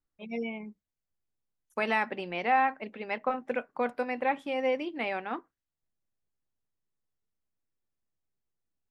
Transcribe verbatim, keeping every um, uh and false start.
Eh, Fue la primera, el primer contro- cortometraje de Disney, ¿o no?